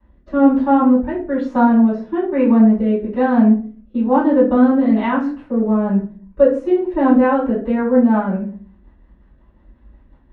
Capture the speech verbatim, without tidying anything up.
Tom Tom the piper's son was hungry when the day begun. He wanted a bun and asked for one, but soon found out that there were none.